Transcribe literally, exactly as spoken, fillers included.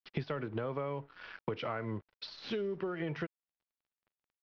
he started Novo, which I'm super interested